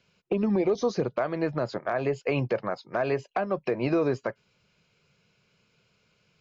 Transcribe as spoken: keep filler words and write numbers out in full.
En numerosos certámenes nacionales e internacionales han obtenido destacadas